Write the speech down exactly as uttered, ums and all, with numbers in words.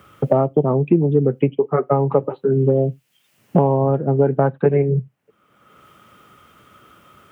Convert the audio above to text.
बता तो रहा हूँ कि मुझे लिट्टी चोखा गाँव का पसंद है। और अगर बात करें